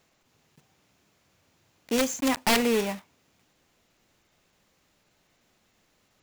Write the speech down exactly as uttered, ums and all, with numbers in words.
песня аллея.